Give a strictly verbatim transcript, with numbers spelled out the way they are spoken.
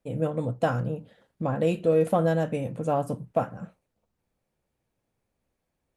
也没有那么大，你买了一堆放在那边也不知道怎么办啊。